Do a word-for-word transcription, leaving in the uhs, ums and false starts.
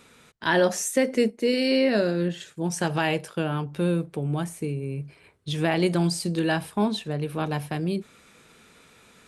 Alors cet été, euh, je- bon, ça va être un peu, pour moi, c'est, je vais aller dans le sud de la France, je vais aller voir la famille.